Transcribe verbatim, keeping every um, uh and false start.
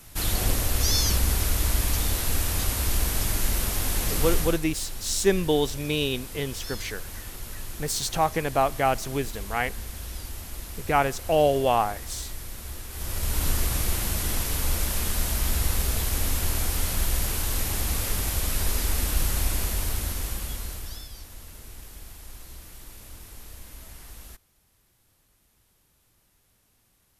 What, what do these symbols mean in Scripture? And this is talking about God's wisdom, right? That God is all-wise.